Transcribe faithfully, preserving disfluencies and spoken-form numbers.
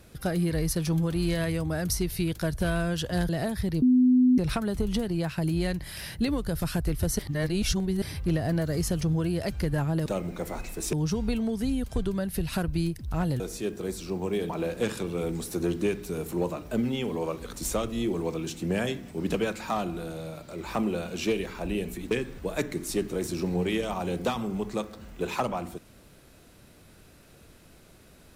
لقائه رئيس الجمهورية يوم أمس في قرطاج على آخر الحملة الجارية حاليا لمكافحة الفساد ناريش، إلى أن رئيس الجمهورية أكد على مكافحة الفساد وجوب المضي قدما في الحرب على سيادة رئيس الجمهورية على آخر المستجدات في الوضع الأمني والوضع الاقتصادي والوضع الاجتماعي، وبطبيعة الحال الحملة الجارية حاليا في إيداد، وأكد سيادة رئيس الجمهورية على دعمه المطلق للحرب على الفساد.